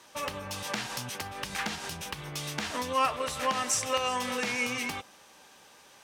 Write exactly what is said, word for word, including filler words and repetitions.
What was once lonely